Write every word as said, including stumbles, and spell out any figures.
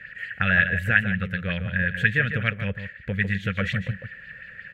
Ale zanim do tego przejdziemy, to warto powiedzieć, że właśnie